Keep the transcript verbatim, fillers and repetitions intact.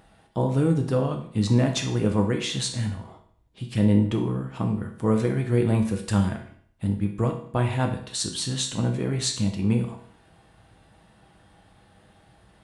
Although the dog is naturally a voracious animal, he can endure hunger for a very great length of time and be brought by habit to subsist on a very scanty meal.